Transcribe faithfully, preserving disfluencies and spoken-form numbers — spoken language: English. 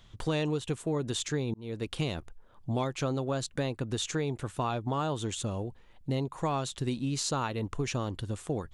The plan was to ford the stream near the camp, march on the west bank of the stream for five miles or so, then cross to the east side and push on to the fort.